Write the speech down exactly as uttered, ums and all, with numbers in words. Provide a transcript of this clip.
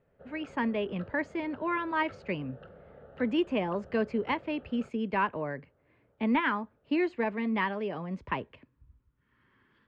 every Sunday in person or on live stream. For details, go to F A P C dot org. And now, here's Reverend Natalie Owens Pike.